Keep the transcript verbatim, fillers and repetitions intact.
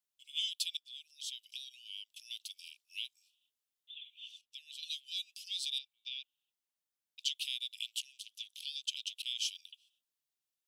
But when you attended the University of Illinois, I'm correct in that, right? There was only one president that educated in terms of their college education.